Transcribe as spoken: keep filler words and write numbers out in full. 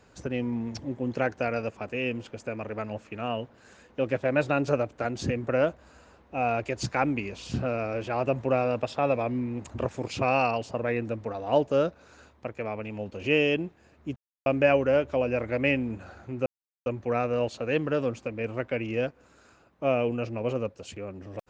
Tenim un contracte ara de fa temps, que estem arribant al final, i el que fem és anar-nos adaptant sempre a aquests canvis. Ja la temporada passada vam reforçar el servei en temporada alta, perquè va venir molta gent, i vam veure que l'allargament de la temporada del setembre doncs, també requeria unes noves adaptacions.